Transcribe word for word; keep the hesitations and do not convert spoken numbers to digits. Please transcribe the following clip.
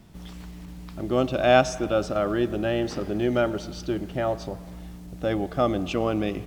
I'm going to ask that as I read the names of the new members of Student Council, that they will come and join me